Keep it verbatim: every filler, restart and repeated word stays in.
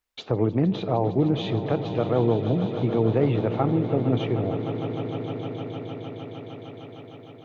establiments a algunes ciutats d'arreu del món i gaudeix de fama internacional.